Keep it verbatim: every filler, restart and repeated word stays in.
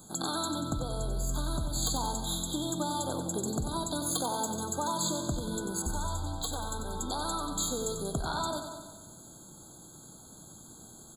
I'm embarrassed, I'm ashamed. Hear wide open, mouth don't stop. Now watch your demons cause me trauma. Now I'm triggered all the